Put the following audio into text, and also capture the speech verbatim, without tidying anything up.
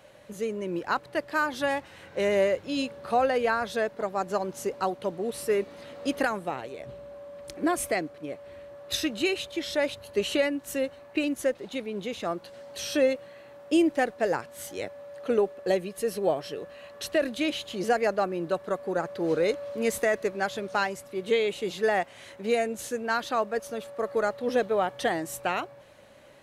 Między innymi aptekarze i kolejarze prowadzący autobusy i tramwaje. Następnie trzydzieści sześć tysięcy pięćset dziewięćdziesiąt trzy interpelacje klub Lewicy złożył. czterdzieści zawiadomień do prokuratury. Niestety w naszym państwie dzieje się źle, więc nasza obecność w prokuraturze była częsta.